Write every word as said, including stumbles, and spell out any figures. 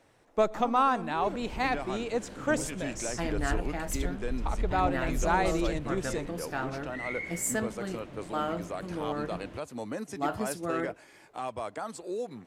But come on now, be happy, it's Christmas. I am not a pastor. Talk about an anxiety-inducing. I simply love the Lord, love His Word,